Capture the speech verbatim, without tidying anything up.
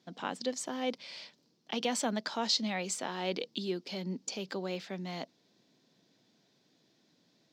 the positive side. I guess on the cautionary side, you can take away from it